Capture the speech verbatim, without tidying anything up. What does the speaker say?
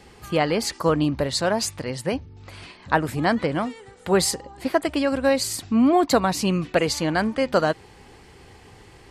con impresoras tres D. Alucinante, ¿no? Pues fíjate que yo creo que es mucho más impresionante todavía